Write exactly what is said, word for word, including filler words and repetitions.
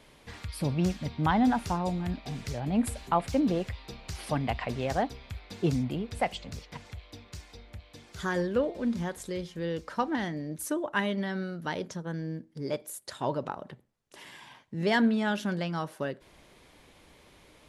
sowie mit meinen Erfahrungen und Learnings auf dem Weg von der Karriere in die Selbstständigkeit. Hallo und herzlich willkommen zu einem weiteren Let's Talk About. Wer mir schon länger folgt,